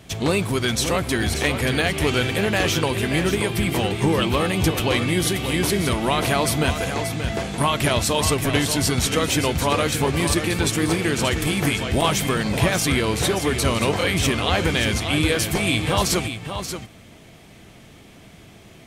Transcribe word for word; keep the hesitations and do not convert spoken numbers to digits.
Link with instructors and connect with an international community of people who are learning to play music using the Rockhouse method. Rockhouse also produces instructional products for music industry leaders like Peavey, Washburn, Casio, Silvertone, Ovation, Ibanez, E S P, House of...